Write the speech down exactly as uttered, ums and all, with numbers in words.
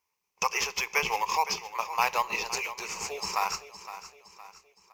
Dat is natuurlijk best wel een gat. Maar, maar dan is natuurlijk de vervolgvraag...